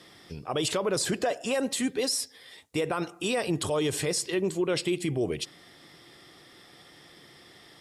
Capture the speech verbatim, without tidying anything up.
Aber ich glaube, dass Hütter eher ein Typ ist, der dann eher in Treue fest irgendwo da steht wie Bobic.